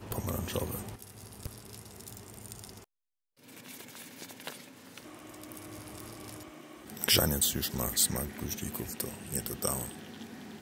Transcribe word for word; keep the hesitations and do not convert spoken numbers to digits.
pomarańczowy. Grzaniec już ma smak goździków, to nie dodałem.